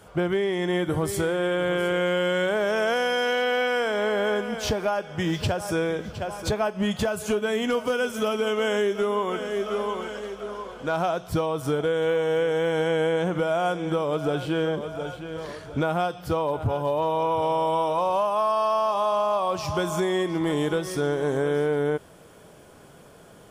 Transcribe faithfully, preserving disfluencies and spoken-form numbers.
ببینید حسین چقدر بی کسه، چقدر بی کس شده، اینو فرستاده میدون، نه حتی زره به اندازشه، نه حتی پاهاش به زین میرسه.